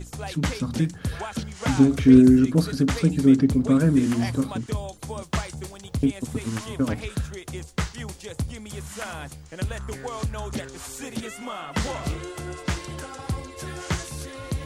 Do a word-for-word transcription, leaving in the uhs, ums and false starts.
si vous sortez. Donc euh, je pense que c'est pour ça qu'ils ont été comparés, mais les histoires sont...